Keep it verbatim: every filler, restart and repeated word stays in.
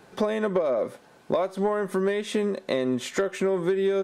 plane above. Lots more information and instructional videos.